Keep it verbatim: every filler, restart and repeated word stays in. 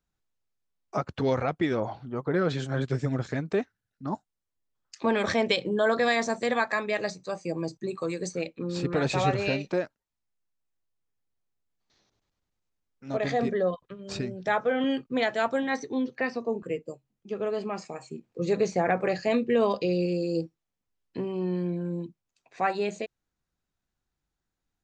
Actúo rápido, yo creo, si es una situación urgente, ¿no? Bueno, urgente, no lo que vayas a hacer va a cambiar la situación, me explico, yo qué sé, Sí, mm, pero si es acaba de, urgente, no por te entiendo. ejemplo, Sí, mm, te va a poner un, mira, te va a poner una- un caso concreto, yo creo que es más fácil. Pues yo qué sé, ahora, por ejemplo, eh, mm, fallece